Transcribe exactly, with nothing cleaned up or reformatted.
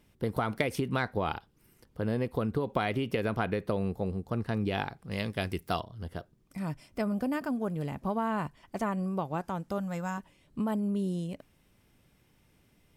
เป็นความใกล้ชิดมากกว่าเพราะฉะนั้นในคนทั่วไปที่จะสัมผัสโดยตรงคงค่อนข้างยากในการติดต่อนะครับค่ะแต่มันก็น่ากังวลอยู่แหละเพราะว่าอาจารย์บอกว่าตอนต้นไว้ว่ามันมี